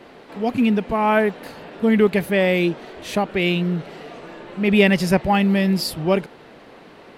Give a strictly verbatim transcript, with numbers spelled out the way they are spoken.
Walking in the park, going to a cafe, shopping, maybe N H S appointments, work.